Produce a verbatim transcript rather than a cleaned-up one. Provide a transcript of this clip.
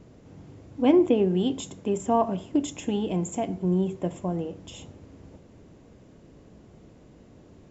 When they reached, they saw a huge tree and sat beneath the foliage.